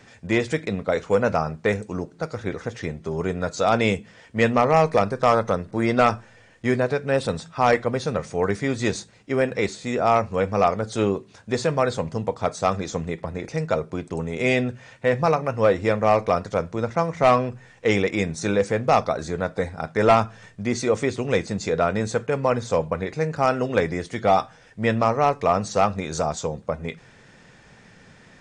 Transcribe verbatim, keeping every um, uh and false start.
district in kai thona dan te uluk takaril khathin turin na chani Myanmar ral klante ta tan puina United Nations High Commissioner for Refugees U N H C R noi malak na chu December ni somthum pakhat sang ni somni pani thlengkal pui tu ni in he malak na noi hian ral klante tan puina rang rang eile in silefen ba ka zirna te atela D C office lung lei chin chia dan in September ni som pani thlengkhan lung lei district a Myanmar ral klan sang ni za som pani